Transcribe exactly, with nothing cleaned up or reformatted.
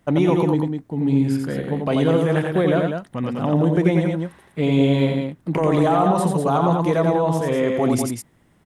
amigos, con, mi, con, mi, con mis eh, compañeros de la escuela, cuando estábamos muy pequeños, eh, roleábamos o jugábamos que éramos eh, policías.